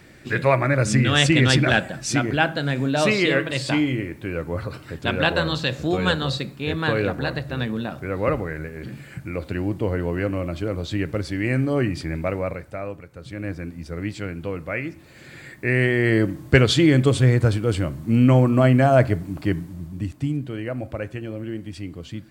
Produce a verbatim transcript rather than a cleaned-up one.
De todas maneras, sí. No es sigue, que no hay plata. Sigue. La plata en algún lado sigue, siempre está. Sí, estoy de acuerdo. Estoy la de plata acuerdo, no se fuma, no se quema, la plata está en algún lado. Estoy de acuerdo porque le, los tributos el gobierno nacional los sigue percibiendo y sin embargo ha restado prestaciones en, y servicios en todo el país. Eh, pero sigue entonces esta situación. No, no hay nada que, que distinto, digamos, para este año dos mil veinticinco. Sí,